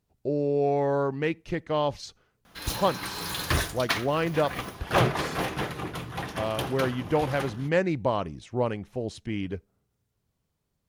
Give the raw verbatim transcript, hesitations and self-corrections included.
or make kickoffs punts, like lined up punts, uh, where you don't have as many bodies running full speed